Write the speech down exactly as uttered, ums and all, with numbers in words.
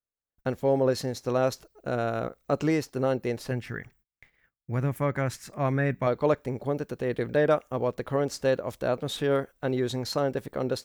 and formally since the last, uh, at least the nineteenth century. Weather forecasts are made by collecting quantitative data about the current state of the atmosphere and using scientific understanding